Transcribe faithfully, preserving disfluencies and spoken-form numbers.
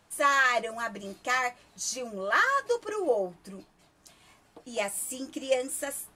Começaram a brincar de um lado para o outro. E assim, crianças,